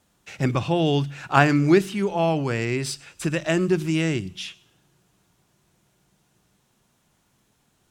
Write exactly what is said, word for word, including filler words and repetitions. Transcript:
And behold, I am with you always to the end of the age.